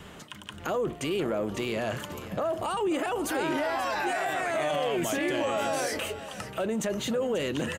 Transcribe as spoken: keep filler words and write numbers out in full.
Oh dear, oh dear. Oh, oh, you helped me! Yeah! Yay! Oh, my Teamwork! Unintentional win.